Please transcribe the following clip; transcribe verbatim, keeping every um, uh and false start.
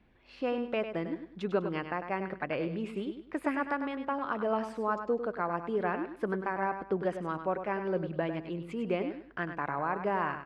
Shane Patton juga mengatakan kepada A B C, kesehatan mental adalah suatu kekhawatiran, sementara petugas melaporkan lebih banyak insiden antara warga.